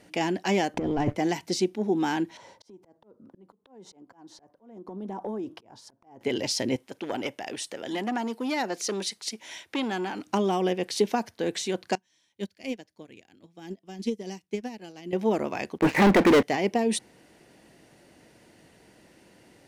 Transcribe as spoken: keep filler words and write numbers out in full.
ajatella, että hän lähtisi puhumaan siitä niin kuin toisen kanssa, että olenko minä oikeassa päätellessäni, että tuo on epäystävällinen. Nämä niin kuin jäävät semmoisiksi pinnan alla oleviksi faktoiksi, jotka, jotka eivät korjaannu, vaan, vaan siitä lähtee vääränlainen vuorovaikutus. Häntä pidetään epäystävällisenä.